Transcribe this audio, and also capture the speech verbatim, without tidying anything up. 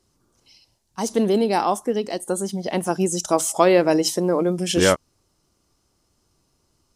Ich bin weniger aufgeregt, als dass ich mich einfach riesig drauf freue, weil ich finde, Olympische ja.